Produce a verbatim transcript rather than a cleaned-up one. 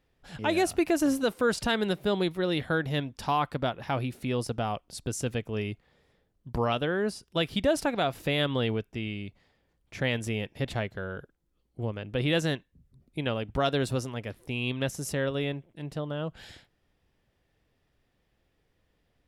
Yeah. I guess because this is the first time in the film we've really heard him talk about how he feels about specifically brothers. Like, he does talk about family with the transient hitchhiker woman, but he doesn't, you know, like, brothers wasn't like a theme necessarily in, until now.